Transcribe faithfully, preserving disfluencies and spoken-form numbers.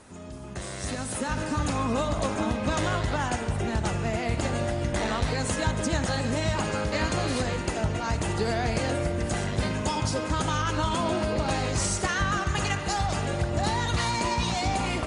Since I come home, well, my body's never begging, and I guess your tender hair and the way you like to dress. And won't you come on home? Stop making it go, hey,